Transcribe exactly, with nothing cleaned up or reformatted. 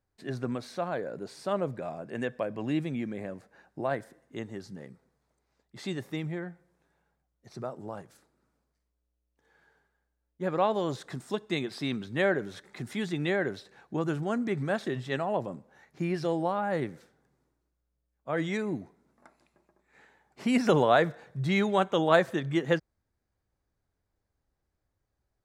is the Messiah, the Son of God, and that by believing you may have life in his name. You see the theme here? It's about life. Yeah, but all those conflicting, it seems, narratives, confusing narratives, well, there's one big message in all of them. He's alive. Are you? He's alive. Do you want the life that has